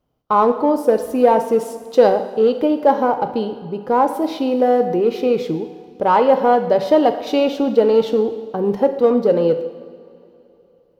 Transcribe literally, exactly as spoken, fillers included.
आङ्कोसर्सियासिस् च एकैकः अपि विकासशीलदेशेषु प्रायः दशलक्षेषु जनेषु अन्धत्वं जनयति।